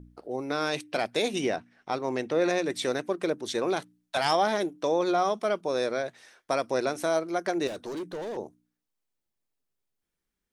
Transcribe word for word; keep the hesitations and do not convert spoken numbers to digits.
una estrategia al momento de las elecciones porque le pusieron las trabas en todos lados para poder, eh, para poder lanzar la candidatura y todo.